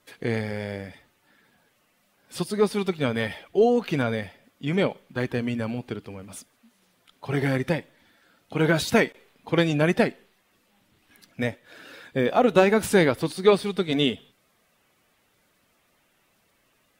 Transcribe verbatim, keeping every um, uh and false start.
えー、卒業するときにはね、大きなね、夢を大体みんな持ってると思います。これがやりたい、これがしたい、これになりたい。ね、えー、ある大学生が卒業するときに、